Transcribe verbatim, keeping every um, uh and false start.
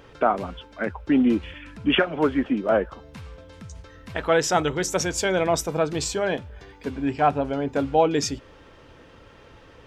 aspettava, insomma, ecco, quindi diciamo positiva, ecco. Ecco Alessandro, questa sezione della nostra trasmissione, che è dedicata ovviamente al volley, si